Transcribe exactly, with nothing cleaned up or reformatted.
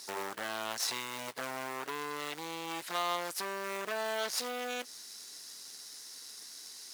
ソラシドレミファソラシ